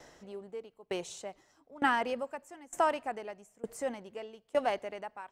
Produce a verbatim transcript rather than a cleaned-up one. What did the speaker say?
di Ulderico Pesce, una rievocazione storica della distruzione di Gallicchio Vetere da parte